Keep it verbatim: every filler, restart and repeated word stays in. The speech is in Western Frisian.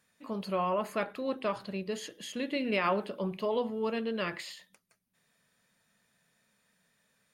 Snelkontrôle foar toertochtriders slút yn Ljouwert om tolve oere de nachts.